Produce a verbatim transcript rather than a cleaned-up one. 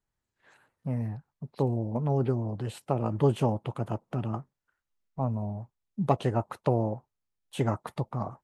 ええ、あと、農業でしたら、土壌とかだったら、あの、化学と地学とか、